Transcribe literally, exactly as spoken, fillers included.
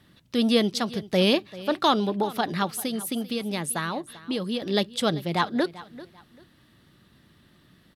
Tuy nhiên, trong thực tế, vẫn còn một bộ phận học sinh, sinh viên nhà giáo biểu hiện lệch chuẩn về đạo đức.